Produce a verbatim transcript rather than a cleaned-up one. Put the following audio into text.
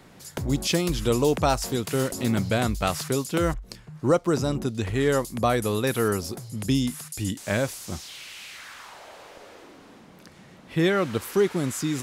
We changed the low pass filter in a band pass filter, represented here by the letters B P F. Here the frequencies